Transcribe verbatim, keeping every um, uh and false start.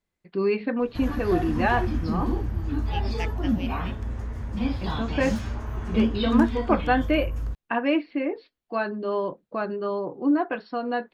Tuviste mucha inseguridad, ¿no? Exactamente. Entonces, eh, lo más importante, a veces, cuando cuando una persona